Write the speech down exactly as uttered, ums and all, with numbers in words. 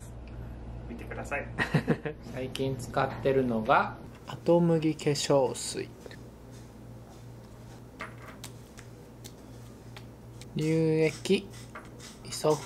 見てください。最近使ってるのが後麦化粧水、乳液、イソフ